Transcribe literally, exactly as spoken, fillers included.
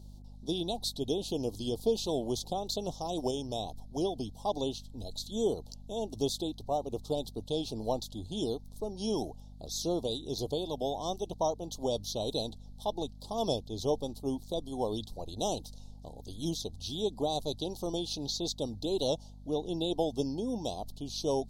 The next edition of the official Wisconsin Highway Map will be published next year, and the State Department of Transportation wants to hear from you. A survey is available on the department's website, and public comment is open through February twenty-ninth. Oh, the use of geographic information system data will enable the new map to show